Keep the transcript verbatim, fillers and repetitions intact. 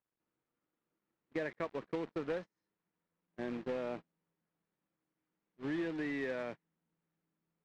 get a couple of coats of this and uh, really uh,